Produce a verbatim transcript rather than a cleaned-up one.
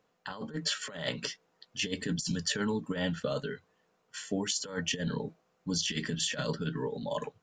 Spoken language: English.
Albert Frank, Jacob's maternal grandfather, a four-star general, was Jacob's childhood role model.